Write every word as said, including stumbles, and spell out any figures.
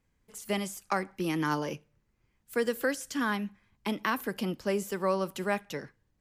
Venice Art Biennale. For the first time, an African plays the role of director.